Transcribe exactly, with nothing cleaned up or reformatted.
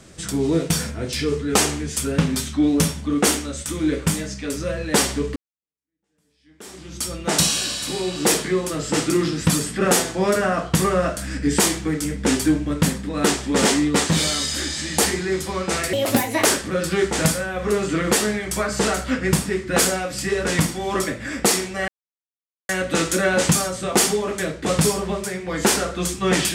Скулы отчетливыми стали скулы, в круге на стульях мне сказали, что мужество наш пол запил на содружество стран. Пора, пора, и судьба непридуманный план творился. Светили фонари, прожектора в разрывных басах, инспектора в серой форме. И на этот раз нас оформят, подорванный мой статус, но еще